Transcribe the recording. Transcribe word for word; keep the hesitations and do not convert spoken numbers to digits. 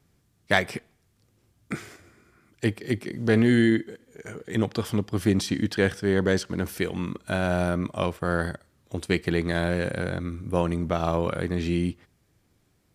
Kijk, ik, ik, ik ben nu in opdracht van de provincie Utrecht weer bezig met een film um, over ontwikkelingen, um, woningbouw, energie.